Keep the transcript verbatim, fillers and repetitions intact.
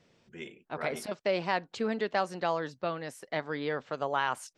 be. Okay, right? So if they had two hundred thousand dollars bonus every year for the last